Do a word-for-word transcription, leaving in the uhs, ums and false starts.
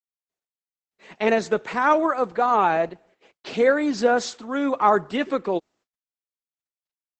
And as the power of God carries us through our difficulties,